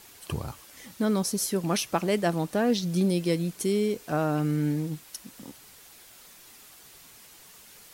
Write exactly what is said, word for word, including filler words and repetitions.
histoire. Non, non, c'est sûr. Moi, je parlais davantage d'inégalité... Euh...